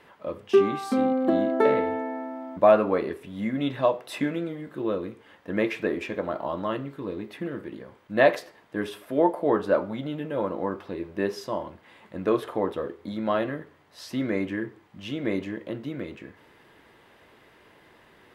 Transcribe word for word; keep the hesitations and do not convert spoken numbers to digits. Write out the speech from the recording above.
of G, C, E, A. By the way, if you need help tuning your ukulele, then make sure that you check out my online ukulele tuner video. Next, there's four chords that we need to know in order to play this song, and those chords are E minor, C major, G major, and D major.